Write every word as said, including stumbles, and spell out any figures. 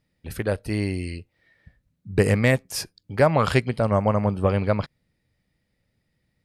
לפי דעתי, באמת, גם מרחיק מאיתנו המון המון דברים, גם